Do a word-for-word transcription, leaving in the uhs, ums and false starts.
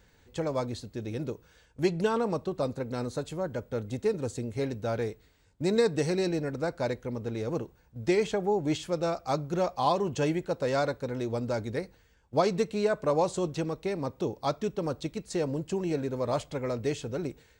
ಹೆಚ್ಚಳವಾಗಿಸುತ್ತಿದೆ ಎಂದು ವಿಜ್ಞಾನ ಮತ್ತು ತಂತ್ರಜ್ಞಾನ ಸಚಿವ ಡಾಕ್ಟರ್ ಜಿತೇಂದ್ರ ಸಿಂಗ್ ಹೇಳಿದ್ದಾರೆ. ನಿನ್ನೆ ದೆಹಲಿಯಲ್ಲಿ ನಡೆದ ಕಾರ್ಯಕ್ರಮದಲ್ಲಿ ಅವರು ದೇಶವು ವಿಶ್ವದ ಅಗ್ರ ಆರು ಜೈವಿಕ ತಯಾರಕರಲ್ಲಿ ಒಂದಾಗಿದೆ, ವೈದ್ಯಕೀಯ ಪ್ರವಾಸೋದ್ಯಮಕ್ಕೆ ಮತ್ತು ಅತ್ಯುತ್ತಮ ಚಿಕಿತ್ಸೆಯ ಮುಂಚೂಣಿಯಲ್ಲಿರುವ ರಾಷ್ಟ್ರಗಳ ದೇಶದಲ್ಲಿ